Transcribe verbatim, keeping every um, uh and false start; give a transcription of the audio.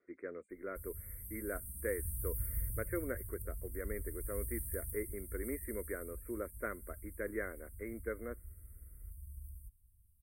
che hanno siglato il testo, ma c'è una, questa, ovviamente questa notizia è in primissimo piano sulla stampa italiana e internazionale.